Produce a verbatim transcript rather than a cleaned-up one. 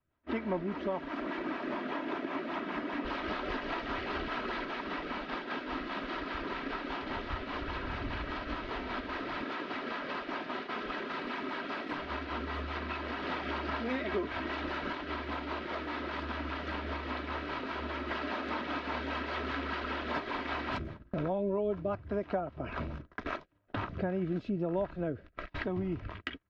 Kijk mijn boots af. Nee, goed. The long road back to the car park. Can't even see the lock now. So we